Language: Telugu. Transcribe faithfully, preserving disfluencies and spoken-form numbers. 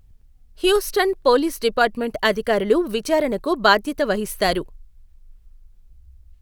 హ్యూస్టన్ పోలీస్ డిపార్ట్మెంట్ అధికారులు విచారణకు బాధ్యత వహిస్తారు.